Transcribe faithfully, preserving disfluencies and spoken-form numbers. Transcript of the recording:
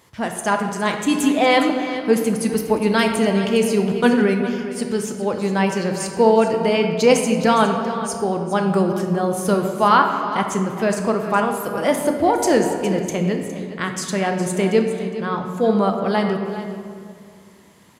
Starting tonight, T T M hosting Supersport United, and in case you're wondering, Supersport United have scored there. Jesse Don scored one goal to nil so far. That's in the first quarterfinals. There's supporters in attendance at Thohoyandou Stadium. Now, former Orlando